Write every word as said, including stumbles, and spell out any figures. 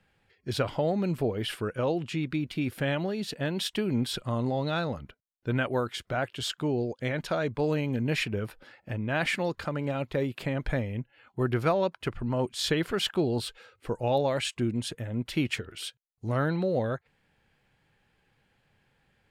is a home and voice for L G B T families and students on Long Island. The network's back-to-school anti-bullying initiative and National Coming Out Day campaign were developed to promote safer schools for all our students and teachers. Learn more